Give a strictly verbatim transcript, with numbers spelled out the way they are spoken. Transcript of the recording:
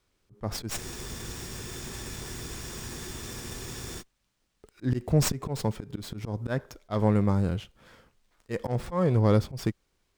Parce que les conséquences en fait de ce genre d'acte avant le mariage. Et enfin, une relation sexuelle.